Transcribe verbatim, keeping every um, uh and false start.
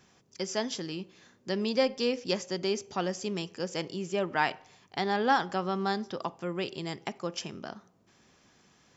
Essentially, the media gave yesterday's policymakers an easier ride and allowed government to operate in an echo chamber